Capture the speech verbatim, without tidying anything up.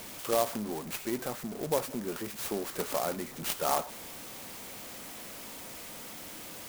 Strafen wurden später vom Obersten Gerichtshof der Vereinigten Staaten